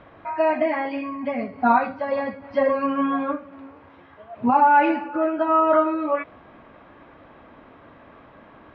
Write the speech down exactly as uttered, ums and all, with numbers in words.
കടലിന്റെ താഴ്ചയച്ചൻ വായിക്കും തോറും